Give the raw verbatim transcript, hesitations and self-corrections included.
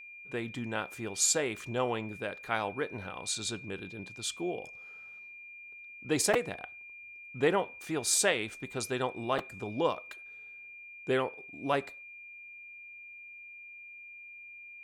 they do not feel safe knowing that Kyle Rittenhouse is admitted into the school. They say that. They don't feel safe because they don't like the look. They don't like